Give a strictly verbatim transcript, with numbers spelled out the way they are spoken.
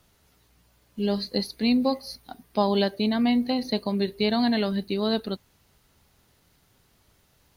Los Springboks paulatinamente se convirtieron en el objetivo de protesta.